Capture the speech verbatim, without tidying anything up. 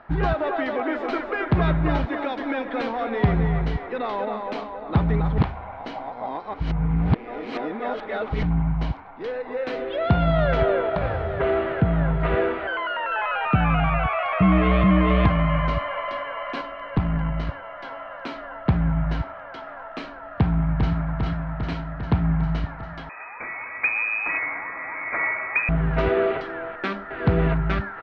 Brother people, this is the big bad music of milk and honey. You know, nothing sweet. Uh-uh. You know, girl. Yeah, yeah, yeah.